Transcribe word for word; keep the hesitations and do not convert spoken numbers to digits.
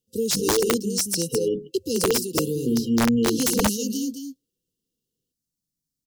Прошлое трудности и пойдем вперед. А если надо,